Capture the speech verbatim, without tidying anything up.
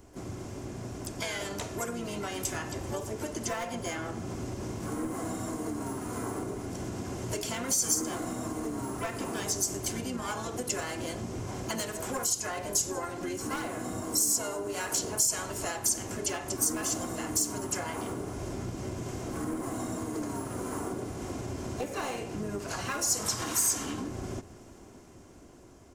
And what do we mean by interactive? Well, if we put the dragon down, the camera system recognizes the three D model of the dragon, and then of course dragons roar and breathe fire. So we actually have sound effects and projected special effects for the dragon. If I move a house into my scene,